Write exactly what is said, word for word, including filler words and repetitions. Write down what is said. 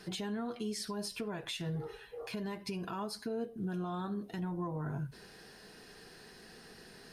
a general east-west direction connecting Osgood, Milan and Aurora.